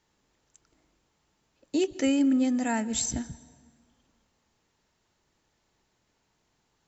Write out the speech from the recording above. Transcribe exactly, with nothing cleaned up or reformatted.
и ты мне нравишься